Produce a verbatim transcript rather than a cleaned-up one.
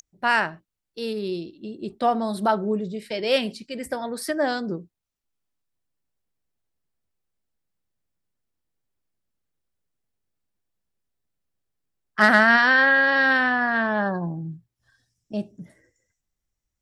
pá, e, e, e tomam uns bagulhos diferentes que eles estão alucinando. Ah!